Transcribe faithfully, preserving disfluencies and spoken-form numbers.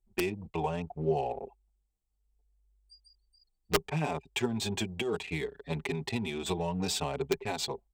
big blank wall. The path turns into dirt here and continues along the side of the castle.